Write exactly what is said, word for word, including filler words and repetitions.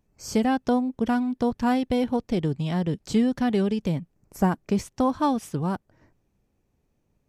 シェラトングランド台北ホテルにある中華料理店ザ・ゲストハウスは